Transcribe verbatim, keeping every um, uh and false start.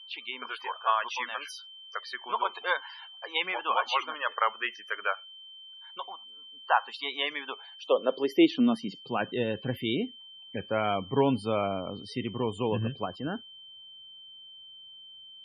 Подожди, а achievements? Так, секунду. Ну, вот, э, я имею в виду... Можно меня проапдейтить тогда? Ну, да, то есть я, я имею в виду, что на PlayStation у нас есть пла- э, трофеи. Это бронза, серебро, золото, mm-hmm. платина.